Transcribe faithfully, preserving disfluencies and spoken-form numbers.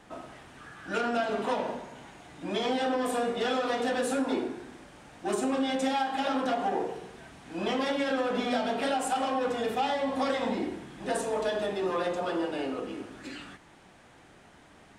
lonnal ko niñamo so yelole tebe sunni wosumoñeteya kalamuta ko nima yelodi aɓe kela sababoti fayen korindi nde siwo tantandino lay tamañanayelodi